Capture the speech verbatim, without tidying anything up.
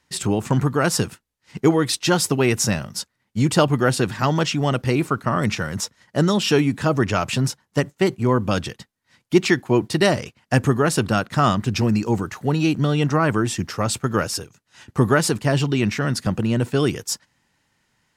tool from Progressive. It works just the way it sounds. You tell Progressive how much you want to pay for car insurance, and they'll show you coverage options that fit your budget. Get your quote today at Progressive dot com to join the over twenty-eight million drivers who trust Progressive. Progressive Casualty Insurance Company and Affiliates.